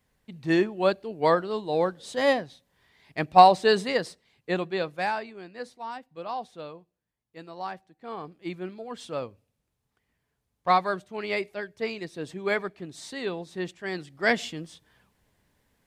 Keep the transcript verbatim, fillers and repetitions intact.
You do what the Word of the Lord says. And Paul says this, it'll be of value in this life, but also in the life to come, even more so. Proverbs twenty-eight thirteen, it says, whoever conceals his transgressions